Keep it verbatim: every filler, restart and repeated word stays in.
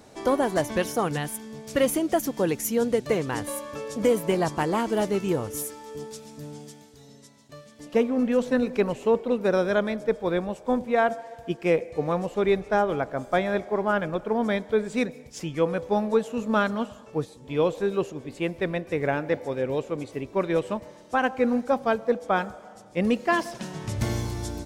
Todas las personas presenta su colección de temas desde la palabra de Dios. Que hay un Dios en el que nosotros verdaderamente podemos confiar y que, como hemos orientado la campaña del Corbán en otro momento, es decir, si yo me pongo en sus manos, pues Dios es lo suficientemente grande, poderoso, misericordioso, para que nunca falte el pan en mi casa.